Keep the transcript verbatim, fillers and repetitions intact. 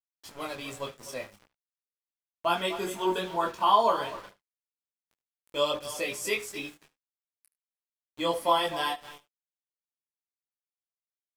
one of these look the same. If I make this a little bit more tolerant, go up to say sixty, you'll find that